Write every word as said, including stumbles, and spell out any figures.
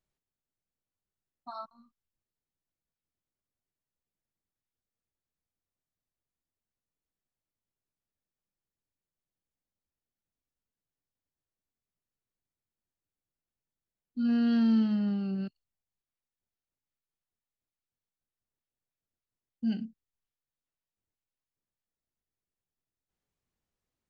哦嗯嗯